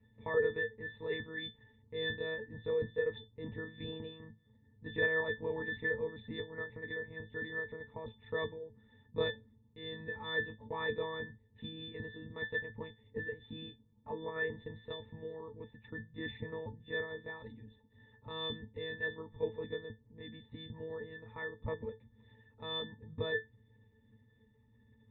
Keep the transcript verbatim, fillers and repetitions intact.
part of it is slavery, and, uh, and so instead of intervening, the Jedi are like, well, we're just here to oversee it, we're not trying to get our hands dirty, we're not trying to cause trouble. But in the eyes of Qui-Gon, he, and this is my second point, is that he aligns himself more with the traditional Jedi values. Um, and as we're hopefully going to maybe see more in the High Republic. Um, but